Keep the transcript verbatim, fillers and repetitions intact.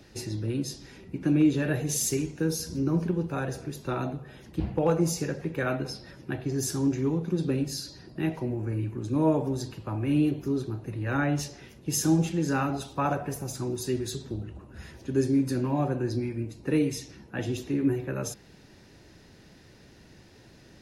esses bens e também gera receitas não tributárias para o Estado que podem ser aplicadas na aquisição de outros bens, né, como veículos novos, equipamentos, materiais, que são utilizados para a prestação do serviço público. De dois mil e dezenove a dois mil e vinte e três, a gente teve uma arrecadação